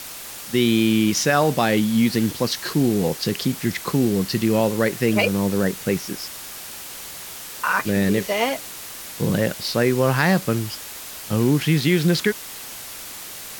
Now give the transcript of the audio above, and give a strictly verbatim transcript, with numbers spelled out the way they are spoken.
the cell by using plus cool to keep your cool, to do all the right things okay. in all the right places. I can and do if, that. Let's see what happens. Oh, she's using a scoop.